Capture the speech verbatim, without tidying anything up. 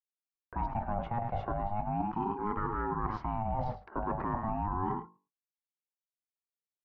Questi concerti sono eseguiti in una series per la prima di lui.